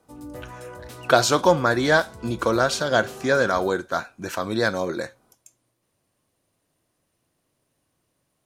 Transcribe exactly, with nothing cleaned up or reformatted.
Casó con María Nicolasa García de la Huerta, de familia noble.